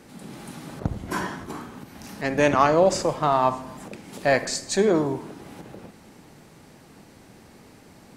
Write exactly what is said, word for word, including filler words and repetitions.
And then I also have x two